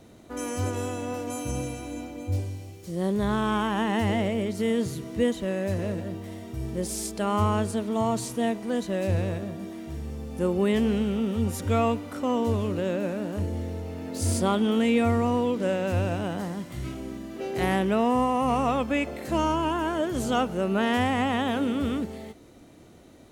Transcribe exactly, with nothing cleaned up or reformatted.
The night is bitter, the stars have lost their glitter, the winds grow colder, suddenly you're older, and all because of the man